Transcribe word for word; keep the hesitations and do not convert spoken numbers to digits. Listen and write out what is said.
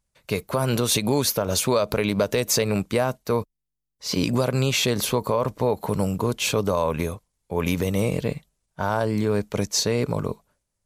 che quando si gusta la sua prelibatezza in un piatto, si guarnisce il suo corpo con un goccio d'olio, olive nere, aglio e prezzemolo,